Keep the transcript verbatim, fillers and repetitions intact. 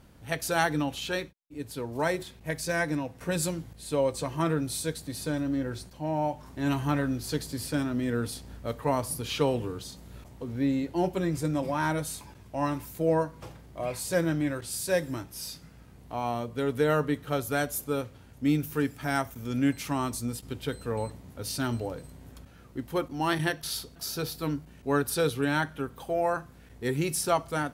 hexagonal shape. It's a right hexagonal prism, so it's one hundred sixty centimeters tall and one hundred sixty centimeters across the shoulders. The openings in the lattice are on four uh, centimeter segments. Uh, they're there because that's the mean free path of the neutrons in this particular assembly. We put my hex system where it says reactor core. It heats up that